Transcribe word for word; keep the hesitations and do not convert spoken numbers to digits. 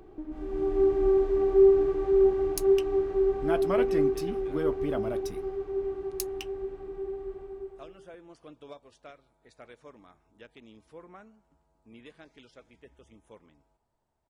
Ng'at marateng' ti goyo opira marateng'. Aún no sabemos cuánto va a costar esta reforma, ya que ni informan ni dejan que los arquitectos informen.